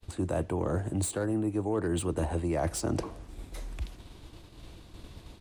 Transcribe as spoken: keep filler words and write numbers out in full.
through that door and starting to give orders with a heavy accent.